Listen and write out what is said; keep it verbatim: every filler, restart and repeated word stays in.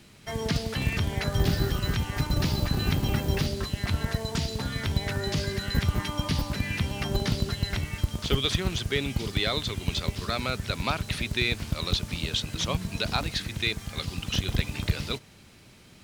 Salutacions ben cordials al començar el programa de Marc Fiter a les vies de so, d'Àlex Fiter a la conducció tècnica del